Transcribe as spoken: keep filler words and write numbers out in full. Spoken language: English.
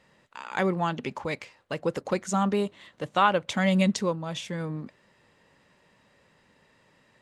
I would want it to be quick. Like with a quick zombie, the thought of turning into a mushroom